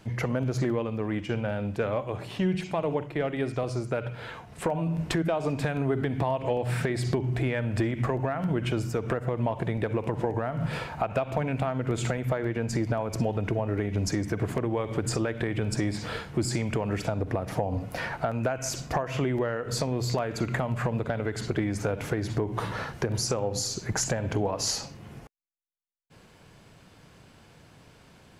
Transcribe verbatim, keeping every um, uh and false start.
tremendously well in the region, and uh, a huge part of what K R D S does is that from two thousand ten we've been part of Facebook P M D program, which is the Preferred Marketing Developer Program. At that point in time it was twenty-five agencies, now it's more than two hundred agencies. They prefer to work with select agencies who seem to understand the platform, and that's partially where some of the slides would come from, the kind of expertise that Facebook themselves extend to us.